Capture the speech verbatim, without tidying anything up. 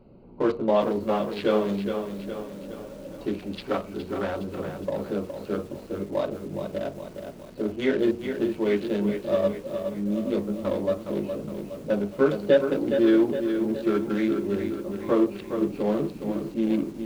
Of course, the model is not shown tissue structures around the also surface of life and like that. So here is the situation of medial patella luxation. Now the first step that we do in surgery is approach the joint. You see